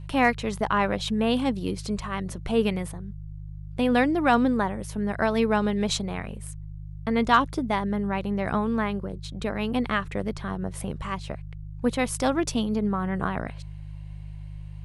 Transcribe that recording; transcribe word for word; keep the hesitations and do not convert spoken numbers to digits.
characters the Irish may have used in times of paganism. They learned the Roman letters from the early Roman missionaries and adopted them in writing their own language during and after the time of Saint Patrick, which are still retained in modern Irish.